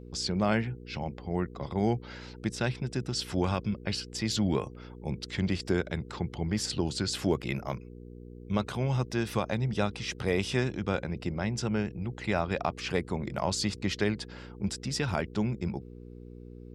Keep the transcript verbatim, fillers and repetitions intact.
National Jean-Paul Garot bezeichnete das Vorhaben als Zäsur und kündigte ein kompromissloses Vorgehen an. Macron hatte vor einem Jahr Gespräche über eine gemeinsame nukleare Abschreckung in Aussicht gestellt und diese Haltung im